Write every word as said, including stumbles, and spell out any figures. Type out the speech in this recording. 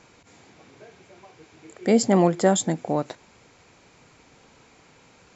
песня мультяшный кот